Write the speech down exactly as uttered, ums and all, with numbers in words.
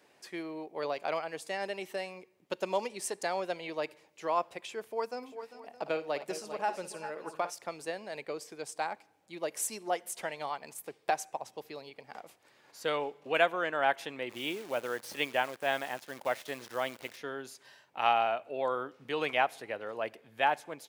to, or like, I don't understand anything. But the moment you sit down with them and you like draw a picture for them about like, this is what happens when a request comes in and it goes through the stack, you like see lights turning on, and it's the best possible feeling you can have. So whatever interaction may be, whether it's sitting down with them, answering questions, drawing pictures, uh, or building apps together, like that's when